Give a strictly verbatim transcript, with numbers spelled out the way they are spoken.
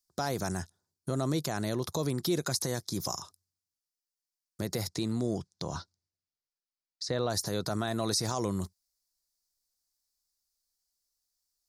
Päivänä, jona mikään ei ollut kovin kirkasta ja kivaa. Me tehtiin muuttoa. Sellaista, jota mä en olisi halunnut